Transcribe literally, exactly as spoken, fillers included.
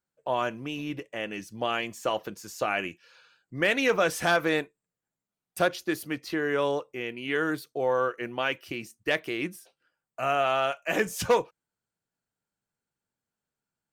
on Mead and his mind, self, and society. Many of us haven't touched this material in years, or in my case, decades. Uh, and so